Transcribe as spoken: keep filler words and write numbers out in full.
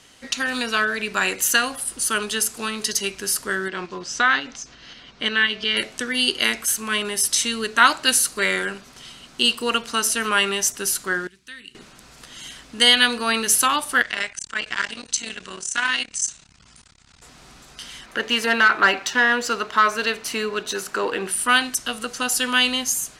term is already by itself, so I'm just going to take the square root on both sides, and I get three x minus two without the square equal to plus or minus the square root of thirty. Then I'm going to solve for x by adding two to both sides. But these are not like terms, so the positive two would just go in front of the plus or minus.